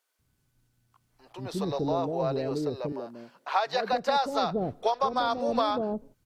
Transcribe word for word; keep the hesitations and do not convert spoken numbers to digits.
Mtume sallallahu alaihi wasallam hajakataza kwamba maamuma